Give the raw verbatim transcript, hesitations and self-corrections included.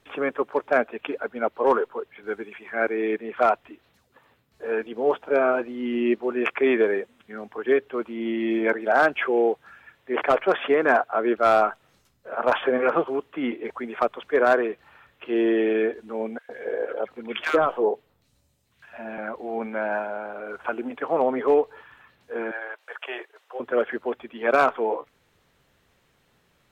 L'elemento importante è che, almeno a parole, poi bisogna verificare nei fatti, eh, dimostra di voler credere in un progetto di rilancio del calcio a Siena, aveva rasserenato tutti e quindi fatto sperare che non eh, avremmo rischiato eh, un uh, fallimento economico, eh, perché Ponte aveva più volte dichiarato